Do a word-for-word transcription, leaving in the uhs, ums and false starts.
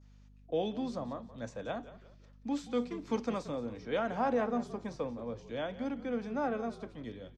olduğu zaman mesela bu stalking fırtınasına dönüşüyor. Yani her yerden stalking salınmaya başlıyor. Yani görüp görebileceğin her yerden stalking geliyor.